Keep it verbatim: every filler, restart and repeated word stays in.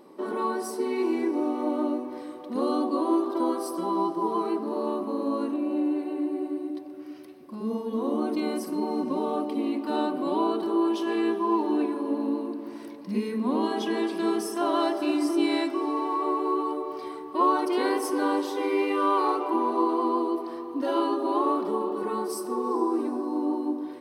Красиво, того, кто с тобой говорит. Колодец глубокий, как воду живую, ты можешь достать из него. Отец наш Иаков дал воду простую.